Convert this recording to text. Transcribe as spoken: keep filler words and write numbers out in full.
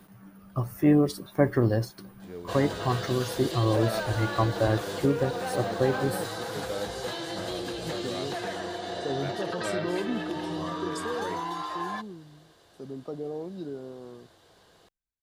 A fierce Federalist, great controversy arose when he compared Quebec separatists Ça donne pas bien envie, le...